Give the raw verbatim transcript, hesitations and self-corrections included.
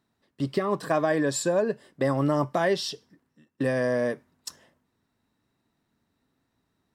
Puis quand on travaille le sol, ben on empêche le...